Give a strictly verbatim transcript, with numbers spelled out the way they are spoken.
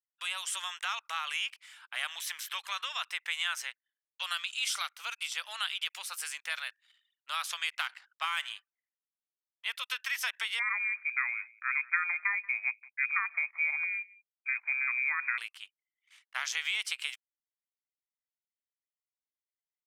Bo ja už som vám dal balík a ja musím zdokladovať tie peniaze. Ona mi išla tvrdiť, že ona ide poslať cez internet. No a som jej tak, páni, mne to je tridsaťpäť eur. Takže viete, keď